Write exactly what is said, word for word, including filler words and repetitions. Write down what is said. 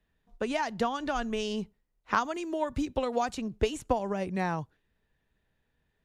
But yeah, it dawned on me, how many more people are watching baseball right now?